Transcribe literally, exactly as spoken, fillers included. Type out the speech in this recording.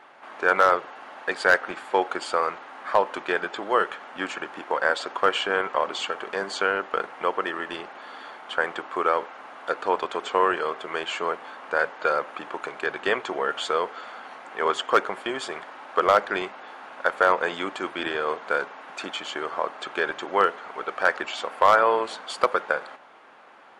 They're not exactly focused on how to get it to work. Usually people ask a question, others try to answer, but nobody really trying to put out a total tutorial to make sure that uh, people can get the game to work. So it was quite confusing, but luckily I found a YouTube video that teaches you how to get it to work with the packages of files, stuff like that.